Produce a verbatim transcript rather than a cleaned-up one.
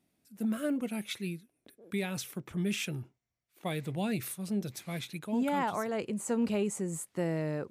The man would actually be asked for permission by the wife, wasn't it, to actually go? Yeah, or like in some cases, the